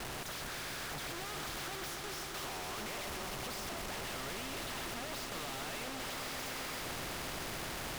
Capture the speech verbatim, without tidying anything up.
Target, what's the battery? What's the line?